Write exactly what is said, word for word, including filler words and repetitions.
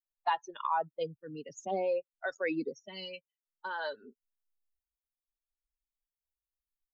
that's an odd thing for me to say or for you to say. Um,